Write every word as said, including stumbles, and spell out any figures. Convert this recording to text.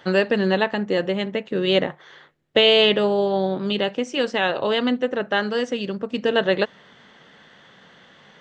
dependiendo de la cantidad de gente que hubiera. Pero mira que sí, o sea, obviamente tratando de seguir un poquito las reglas